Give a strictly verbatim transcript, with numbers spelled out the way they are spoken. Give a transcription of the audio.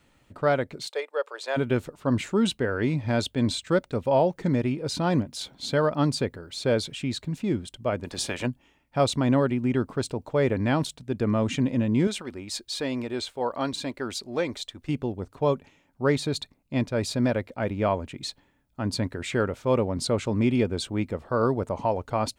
The Democratic state representative from Shrewsbury has been stripped of all committee assignments. Sarah Unsicker says she's confused by the decision. House Minority Leader Crystal Quaid announced the demotion in a news release, saying it is for Unsicker's links to people with, quote, racist, anti-Semitic ideologies. Unsicker shared a photo on social media this week of her with a Holocaust